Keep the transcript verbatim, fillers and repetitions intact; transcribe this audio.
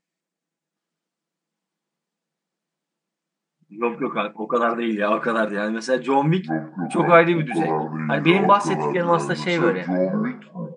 Yok yok o kadar değil ya o kadar yani mesela John Wick çok ayrı bir düzey. Hani benim bahsettiklerim aslında şey böyle